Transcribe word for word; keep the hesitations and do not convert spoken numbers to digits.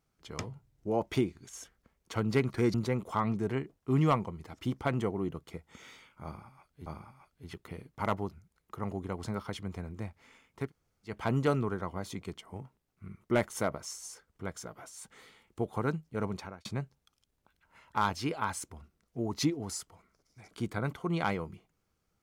war pigs, 전쟁 대전쟁 광들을 은유한 겁니다. 비판적으로 이렇게 아, 아, 이렇게 바라본 그런 곡이라고 생각하시면 되는데 이제 반전 노래라고 할 수 있겠죠. 음, Black Sabbath, Black Sabbath. 보컬은 여러분 잘 아시는 아지 아스본, 오지 오스본. 네, 기타는 토니 아이오미.